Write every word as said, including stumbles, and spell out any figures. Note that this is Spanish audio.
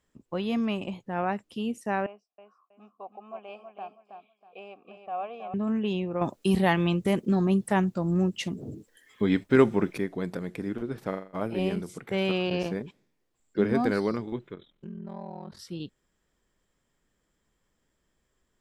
Óyeme, estaba aquí, ¿sabes? Un poco molesta. Eh, me estaba leyendo un libro y realmente no me encantó mucho. Oye, pero ¿por qué? Cuéntame, ¿qué libro te estabas leyendo? Porque hasta donde Este, sé, tú eres de no, tener s- buenos gustos. no, sí,